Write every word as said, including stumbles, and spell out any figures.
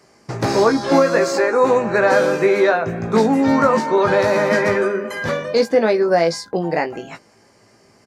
Hoy puede ser un gran día, duro con él. Este no hay duda es un gran día.